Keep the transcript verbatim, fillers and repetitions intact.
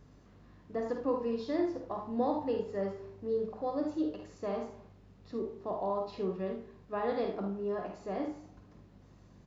does the provisions of more places mean quality access to for all children rather than a mere access